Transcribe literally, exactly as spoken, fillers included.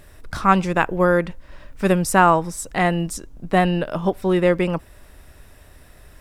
conjure that word for themselves, and then hopefully there being a